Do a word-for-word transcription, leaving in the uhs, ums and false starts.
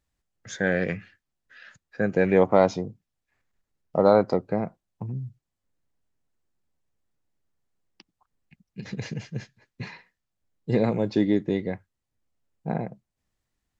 Sí, se entendió fácil. Ahora le toca. Ujú. Y la más chiquitica. Ah,